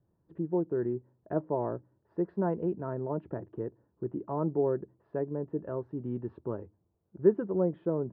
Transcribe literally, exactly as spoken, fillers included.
P four thirty F R six nine eight nine Launchpad Kit with the onboard segmented L C D display. Visit the link shown